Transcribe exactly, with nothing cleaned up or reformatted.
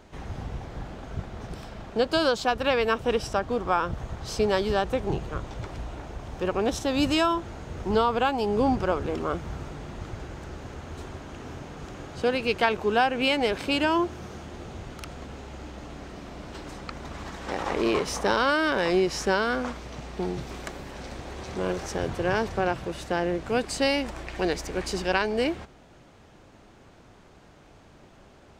No todos se atreven a hacer esta curva sin ayuda técnica, pero con este vídeo no habrá ningún problema. Solo hay que calcular bien el giro. Ahí está, ahí está. Marcha atrás para ajustar el coche. Bueno, este coche es grande.